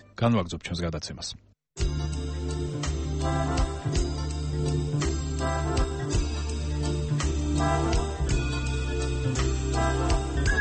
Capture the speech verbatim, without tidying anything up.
כאן הוא אגזוב ksiądz Gadacymas.